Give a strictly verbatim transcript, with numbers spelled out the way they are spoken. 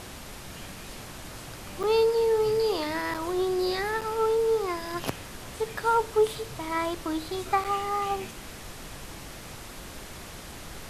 Winnie, Winnie 啊 ，Winnie 啊 ，Winnie 啊，这个不是呆，不是呆。